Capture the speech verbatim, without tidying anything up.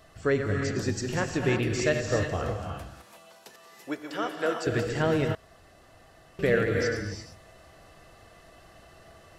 fragrance is its captivating scent profile. With top notes of Italian berries,